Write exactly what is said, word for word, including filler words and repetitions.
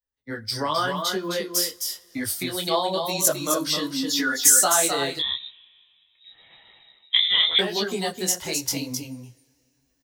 You're drawn, You're drawn to, it. to it. You're feeling, You're feeling all of these emotions. emotions. You're excited. You're, excited. You're looking, looking at this, at this painting, painting.